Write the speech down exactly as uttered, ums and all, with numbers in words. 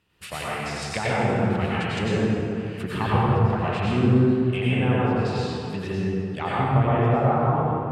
Finance guidance, financial journey. For comments, financial news, and analysis, visit yahoo finance dot com.